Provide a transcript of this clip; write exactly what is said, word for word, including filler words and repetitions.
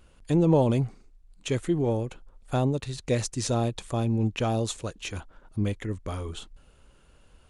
In the morning, Geoffrey Ward found that his guest desired to find one Giles Fletcher, a maker of bows.